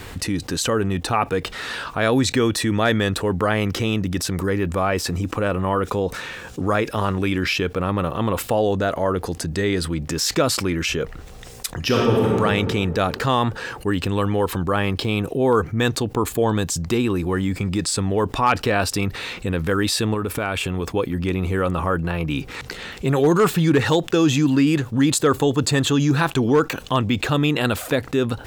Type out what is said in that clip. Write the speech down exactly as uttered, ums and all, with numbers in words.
to, to start a new topic, I always go to my mentor, Brian Cain, to get some great advice, and he put out an article right on leadership, and I'm gonna I'm gonna follow that article today as we discuss leadership. Jump over to brian cain dot com where you can learn more from Brian Cain, or Mental Performance Daily, where you can get some more podcasting in a very similar to fashion with what you're getting here on the Hard ninety. In order for you to help those you lead reach their full potential, you have to work on becoming an effective